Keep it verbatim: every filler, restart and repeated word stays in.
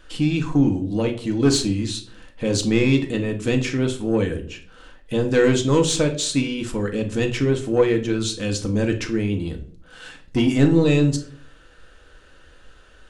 He who, like Ulysses, has made an adventurous voyage, and there is no such sea for adventurous voyages as the Mediterranean. The inland